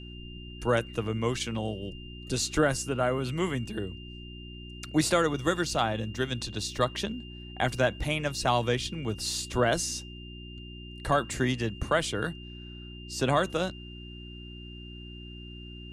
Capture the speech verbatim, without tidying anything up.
breadth of emotional distress that I was moving through. We started with Riverside and Driven to Destruction. After that, Pain of Salvation with Stress. Carp Tree did Pressure. Siddhartha